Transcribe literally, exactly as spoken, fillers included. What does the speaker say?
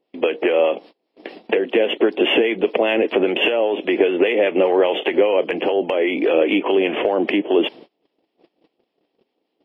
but uh, they're desperate to save the planet for themselves because they have nowhere else to go. I've been told by uh, equally informed people as